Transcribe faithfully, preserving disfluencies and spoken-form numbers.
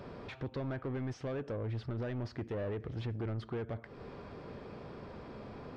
Až potom jako vymysleli to, že jsme vzali moskytiéry, protože v Grónsku je pak